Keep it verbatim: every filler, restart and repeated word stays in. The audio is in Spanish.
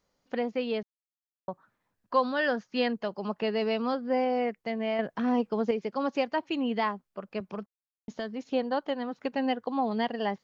frente y es cómo lo siento, como que debemos de tener, ay, ¿cómo se dice? Como cierta afinidad, porque por estás diciendo tenemos que tener como una relación